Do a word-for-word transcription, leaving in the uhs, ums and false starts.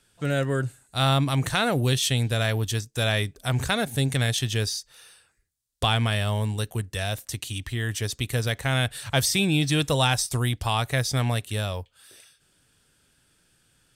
Edward. Um, I'm kind of wishing that I would just that I I'm kind of thinking I should just buy my own Liquid Death to keep here, just because I kind of I've seen you do it the last three podcasts, and I'm like, yo,